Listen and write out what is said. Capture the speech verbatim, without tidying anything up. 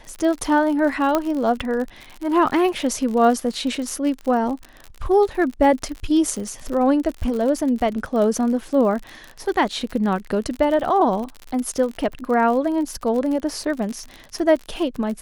still telling her how he loved her and how anxious he was that she should sleep well, pulled her bed to pieces, throwing the pillows and bedclothes on the floor so that she could not go to bed at all, and still kept growling and scolding at the servants so that Kate might